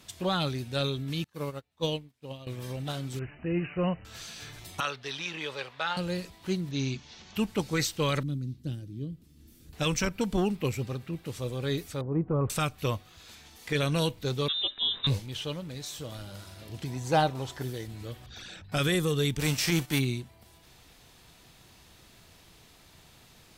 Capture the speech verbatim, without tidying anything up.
dal micro racconto al romanzo esteso al delirio verbale, quindi tutto questo armamentario a un certo punto, soprattutto favore, favorito dal fatto che la notte dopo mi sono messo a utilizzarlo scrivendo. Avevo dei principi